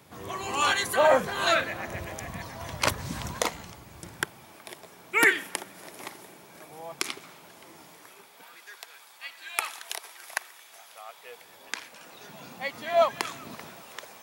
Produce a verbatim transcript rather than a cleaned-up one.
Hey, two!